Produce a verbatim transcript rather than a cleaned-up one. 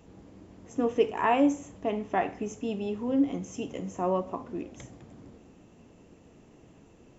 Snowflake Ice Pan Fried Crispy Bee Hoon and sweet and Sour Pork Ribs